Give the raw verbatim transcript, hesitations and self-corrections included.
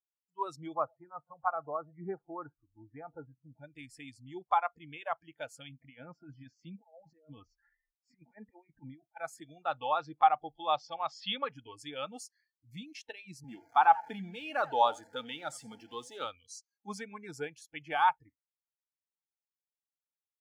duas mil vacinas são para a dose de reforço, duzentas e cinquenta e seis mil para a primeira aplicação em crianças de cinco a onze anos, cinquenta e oito mil para a segunda dose para a população acima de doze anos, vinte e três mil para a primeira dose também acima de doze anos. Os imunizantes pediátricos